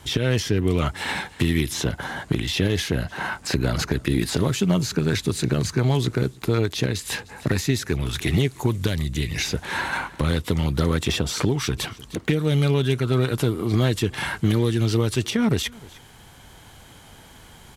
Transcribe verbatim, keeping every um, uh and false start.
Величайшая была певица, величайшая цыганская певица. Вообще, надо сказать, что цыганская музыка – это часть российской музыки. Никуда не денешься. Поэтому давайте сейчас слушать. Первая мелодия, которая, это, знаете, мелодия называется «Чарочка».